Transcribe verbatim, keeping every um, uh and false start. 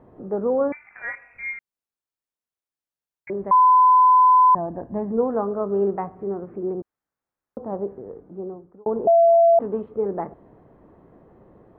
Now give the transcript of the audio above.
the role that uh, there's no longer a male bastion or a female, both have, you know, grown in traditional bastion.